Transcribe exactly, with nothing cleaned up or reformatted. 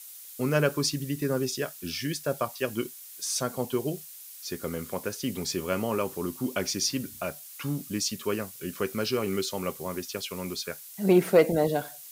On a la possibilité d'investir juste à partir de cinquante euros. C'est quand même fantastique. Donc, c'est vraiment, là, pour le coup, accessible à tous les citoyens. Il faut être majeur, il me semble, pour investir sur Landosphère. Oui, il faut être majeur.